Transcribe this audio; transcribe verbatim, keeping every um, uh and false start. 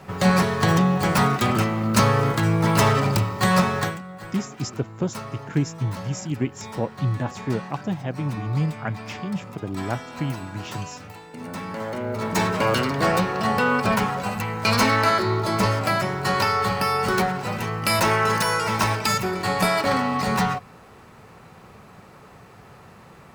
This is the first decrease in V C rates for industrial after having remained unchanged for the last three revisions.